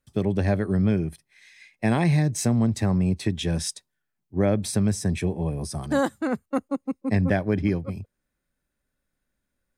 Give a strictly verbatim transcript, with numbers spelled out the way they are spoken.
hospital to have it removed. And I had someone tell me to just rub some essential oils on it. And that would heal me.